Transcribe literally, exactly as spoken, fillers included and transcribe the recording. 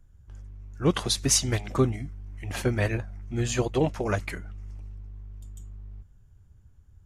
L'autre spécimen connu, une femelle, mesure dont pour la queue.